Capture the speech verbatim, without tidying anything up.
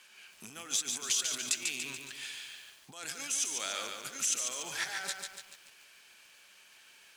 Notice in verse seventeen, but whosoever, whoso hath